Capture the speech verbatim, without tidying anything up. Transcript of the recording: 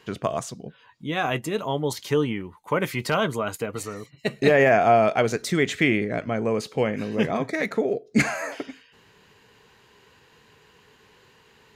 as possible. Yeah, I did almost kill you quite a few times last episode. yeah, yeah. Uh, I was at two H P at my lowest point. And I was like, okay, cool.